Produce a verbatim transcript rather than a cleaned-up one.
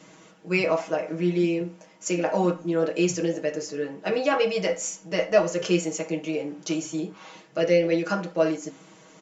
way of like really saying like, oh, you know, the A student is a better student. I mean, yeah, maybe that's that that was the case in secondary and J C, but then when you come to poly, it's a